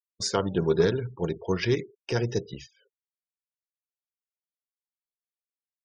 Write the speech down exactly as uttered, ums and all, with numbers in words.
servi de modèle pour les projets caritatifs.